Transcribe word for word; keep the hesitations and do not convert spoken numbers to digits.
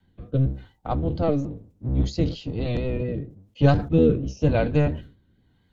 Bakın ya bu tarz yüksek e, fiyatlı hisselerde